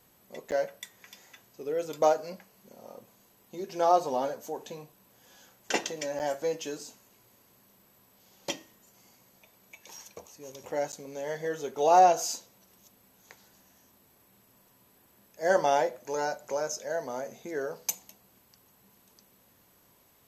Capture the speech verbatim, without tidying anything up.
Okay, so there is a button, uh, huge nozzle on it, fourteen, fourteen and a half inches. See on the Craftsman there. Here's a glass Aramite, gla glass Aramite here.